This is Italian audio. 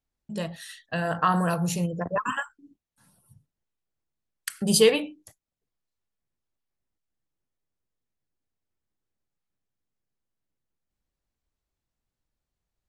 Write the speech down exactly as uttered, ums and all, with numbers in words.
Eh, amo la cucina italiana. Dicevi?